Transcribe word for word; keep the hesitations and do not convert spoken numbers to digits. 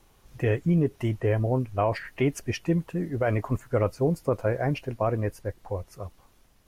Der initd-Dämon lauscht stets bestimmte, über eine Konfigurationsdatei einstellbare Netzwerk-Ports ab.